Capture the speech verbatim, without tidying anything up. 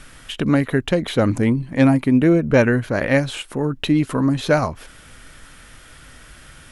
to make her take something, and I can do it better if I ask for tea for myself.